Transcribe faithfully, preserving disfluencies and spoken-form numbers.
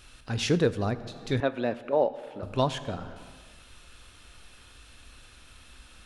I should have liked to have left off Laploshka.